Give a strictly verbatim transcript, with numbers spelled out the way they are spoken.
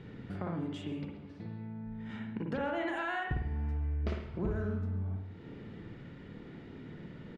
from your cheeks. Darling, I will